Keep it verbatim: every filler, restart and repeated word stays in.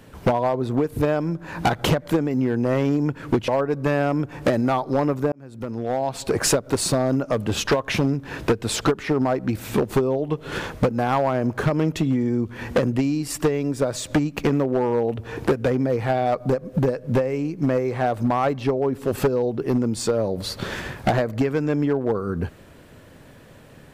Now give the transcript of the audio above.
While I was with them, I kept them in your name, which guarded them, and not one of them has been lost except the son of destruction, that the scripture might be fulfilled. But now I am coming to you, and these things I speak in the world, that they may have that, that they may have my joy fulfilled in themselves. I have given them your word.